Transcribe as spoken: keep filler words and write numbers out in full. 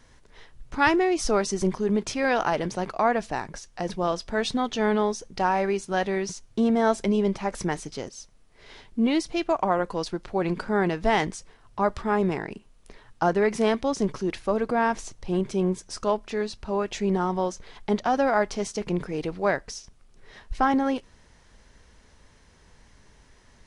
Primary sources include material items like artifacts, as well as personal journals, diaries, letters, emails, and even text messages. Newspaper articles reporting current events are primary. Other examples include photographs, paintings, sculptures, poetry, novels, and other artistic and creative works. Finally,